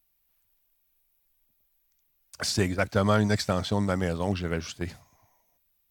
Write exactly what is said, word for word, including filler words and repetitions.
C'est exactement une extension de ma maison que j'ai rajoutée.